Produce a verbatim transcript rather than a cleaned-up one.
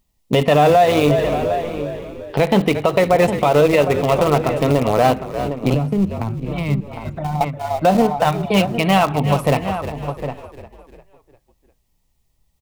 Literal hay, creo que en TikTok hay varias parodias de cómo hacer una canción de Morat. Y lo hacen tan bien, lo hacen tan bien que nada, pues será.